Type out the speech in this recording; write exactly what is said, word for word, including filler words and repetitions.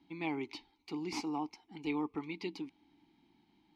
He married to Liselott and they were permitted to